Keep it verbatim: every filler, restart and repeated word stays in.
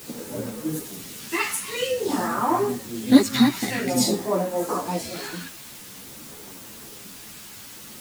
That's clean now. That's perfect.